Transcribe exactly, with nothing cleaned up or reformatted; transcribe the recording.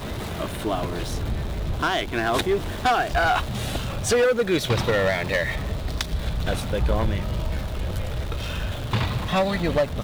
of flowers. Hi, can I help you? Hi, uh, so you're the Goose Whisperer around here. That's what they call me. How were you like before?